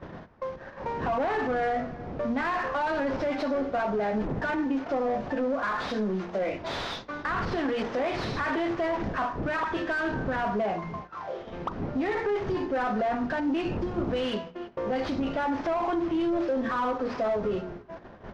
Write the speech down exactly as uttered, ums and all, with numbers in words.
However, not all researchable problems can be solved through action research. Action research addresses a practical problem. Your perceived problem can be too vague that you become so confused on how to solve it.